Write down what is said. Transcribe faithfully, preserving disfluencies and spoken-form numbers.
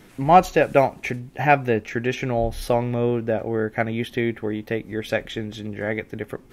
ModStep don't tr have the traditional song mode that we're kind of used to, to where you take your sections and drag it to different